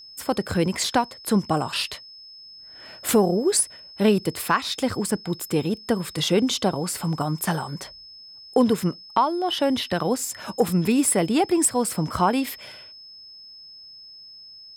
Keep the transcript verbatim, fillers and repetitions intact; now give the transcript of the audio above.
von der Königsstadt zum Palast. Voraus reitet festlich ausgeputzte Ritter auf den schönsten Ross vom ganzen Land. Und auf dem allerschönsten Ross, auf dem weißen Lieblingsross vom Kalif,